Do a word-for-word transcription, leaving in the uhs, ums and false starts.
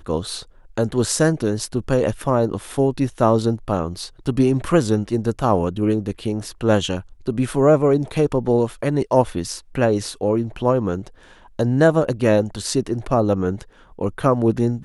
and was sentenced to pay a fine of forty thousand pounds, to be imprisoned in the Tower during the king's pleasure, to be forever incapable of any office, place, or employment, and never again to sit in Parliament or come within